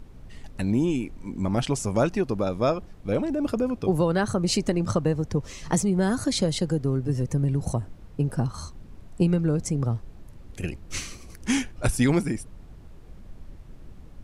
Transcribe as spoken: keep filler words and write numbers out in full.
אני ממש לא סבלתי אותו בעבר, והיום אני די מחבב אותו. ובעונה החמישית אני מחבב אותו. אז ממה החשש הגדול בבית המלוכה, אם כך? אם הם לא יוצאים רע? תראי, הסיום הזה